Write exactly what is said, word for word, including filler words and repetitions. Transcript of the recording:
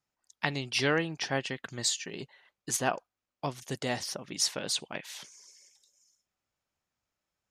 An enduring tragic mystery is that of the death of his first wife.